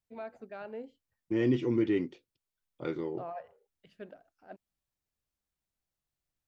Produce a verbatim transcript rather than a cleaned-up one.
magst du gar nicht? Nee, nicht unbedingt. Also, Oh, ich finde